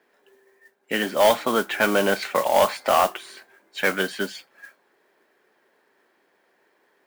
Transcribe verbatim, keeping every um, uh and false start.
It is also the terminus for all stops services